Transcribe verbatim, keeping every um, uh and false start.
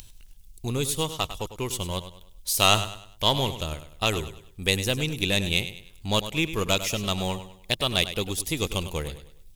ঊনৈছশ সাতসত্তৰ চনত শ্বাহ, টম অলটাৰ আৰু বেঞ্জামিন গিলানিয়ে মটলি প্ৰডাকচন নামৰ এটা নাট্যগোষ্ঠী গঠন কৰে।